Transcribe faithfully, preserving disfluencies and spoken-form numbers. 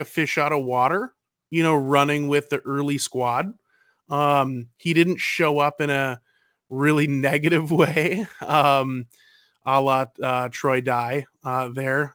a fish out of water, you know, running with the early squad. Um, he didn't show up in a really negative way, um, a la uh, Troy Dye uh, there.